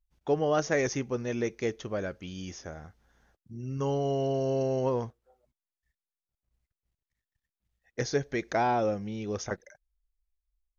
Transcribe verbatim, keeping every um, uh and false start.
¿Cómo vas a decir ponerle ketchup a la pizza? No, eso es pecado, amigo. Saca-